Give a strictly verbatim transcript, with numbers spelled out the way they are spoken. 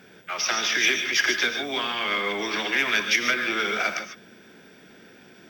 Alors c'est un sujet plus que tabou, hein. Euh, aujourd'hui on a du mal de, à